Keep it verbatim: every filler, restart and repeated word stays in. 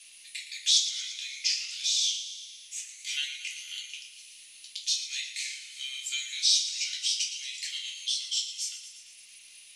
expanding Travis from Poundland to make uh, various projects, toy cars, that sort of thing.